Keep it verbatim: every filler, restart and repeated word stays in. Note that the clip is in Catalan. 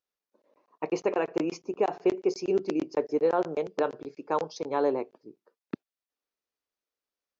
Aquesta característica ha fet que siguin utilitzats generalment per amplificar un senyal elèctric.